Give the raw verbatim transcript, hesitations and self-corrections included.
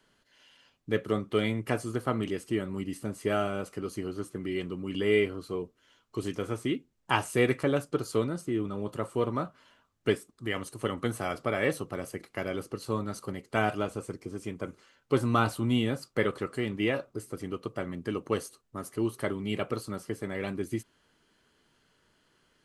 De pronto en casos de familias que vivan muy distanciadas, que los hijos estén viviendo muy lejos o cositas así, acerca a las personas y de una u otra forma, pues digamos que fueron pensadas para eso, para acercar a las personas, conectarlas, hacer que se sientan pues más unidas, pero creo que hoy en día está siendo totalmente lo opuesto, más que buscar unir a personas que estén a grandes distancias.